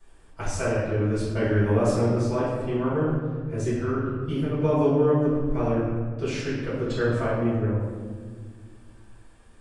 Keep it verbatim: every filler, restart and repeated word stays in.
I sat after this beggar the lesson of his life, he murmured, as he heard, even above the whir of the propeller, the shriek of the terrified Negro.